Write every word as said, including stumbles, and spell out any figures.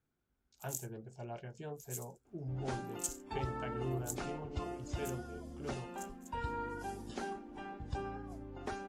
Antes de empezar la reacción, cero coma uno mol de pentacloruro de antimonio y cero de cloro